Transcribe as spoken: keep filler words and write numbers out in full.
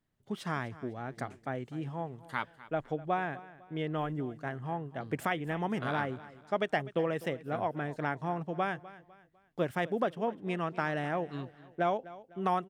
ผู้ชายหัวกลับไปที่ห้องแล้วพบว่าเมียนอนอยู่กลางห้องแต่ปิดไฟอยู่นะมองไม่เห็นอะไรก็ไปแต่งตัวอะไรเสร็จแล้วออกมากลางห้องพบว่าเปิดไฟปุ๊บแบบพบเมียนอนตายแล้วแล้วนอน